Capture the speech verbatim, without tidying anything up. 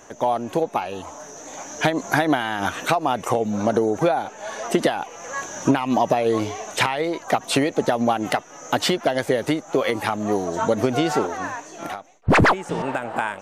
กรทั่วไปให้ให้มาเข้ามาชมมาดูเพื่อที่จะนำเอาไปใช้กับชีวิตประจำวันกับอาชีพการเกษตรที่ตัวเองทำอยู่บนพื้นที่สูงนะครับที่สูงต่างๆ